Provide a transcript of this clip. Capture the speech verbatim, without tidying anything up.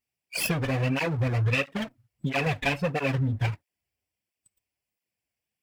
Sobre la nau de la dreta hi ha la casa de l'ermità.